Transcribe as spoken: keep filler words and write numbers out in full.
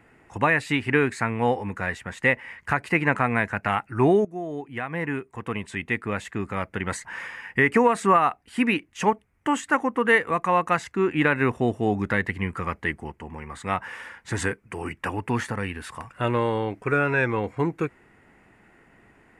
小林博之さんをお迎えしまして、画期的な考え方、老後をやめることについて詳しく伺っております。えー、今日明日は日々ちょっとしたことで若々しくいられる方法を具体的に伺っていこうと思いますが、先生、どういったことをしたらいいですか？あのこれはね、もう本当